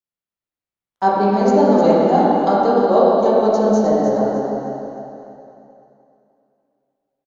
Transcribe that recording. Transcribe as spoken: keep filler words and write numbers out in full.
A primers de novembre, el teu foc ja pot s'encendre.